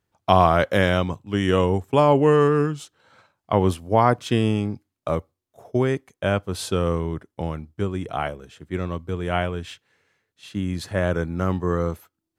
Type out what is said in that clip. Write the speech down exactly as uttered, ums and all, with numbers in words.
I am Leo Flowers. I was watching a quick episode on Billie Eilish. If you don't know Billie Eilish, she's had a number of